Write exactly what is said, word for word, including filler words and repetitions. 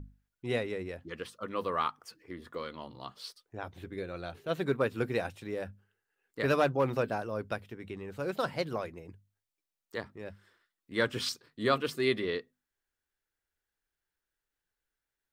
Yeah, yeah, yeah. Yeah, just another act who's going on last. It happens to be going on last. That's a good way to look at it, actually, yeah. Because yeah. I've had ones like that, like, back at the beginning. It's like, it's not headlining. Yeah. Yeah. You're just, you're just the idiot